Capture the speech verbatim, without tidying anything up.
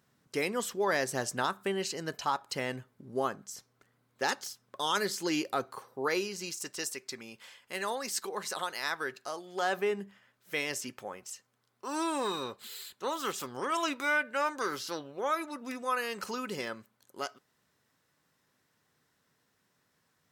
Daniel Suarez has not finished in the top ten once. That's honestly a crazy statistic to me, and only scores on average eleven fantasy points. Ooh, those are some really bad numbers, so why would we want to include him? Let-